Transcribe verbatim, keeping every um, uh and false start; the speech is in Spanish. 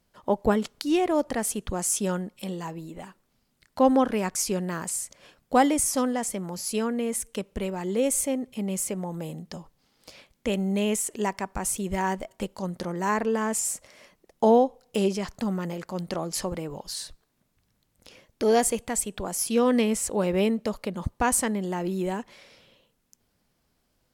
o cualquier otra situación en la vida. ¿Cómo reaccionás? ¿Cuáles son las emociones que prevalecen en ese momento? ¿Tenés la capacidad de controlarlas o ellas toman el control sobre vos? Todas estas situaciones o eventos que nos pasan en la vida